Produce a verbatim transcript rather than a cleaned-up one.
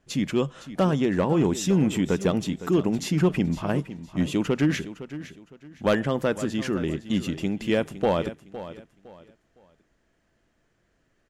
汽车，大爷饶有兴趣地讲起各种汽车品牌与修车知识。晚上在自习室里一起听 T F Boy 的。